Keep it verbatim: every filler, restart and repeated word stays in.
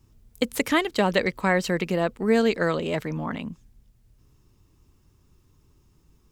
It's the kind of job that requires her to get up really early every morning.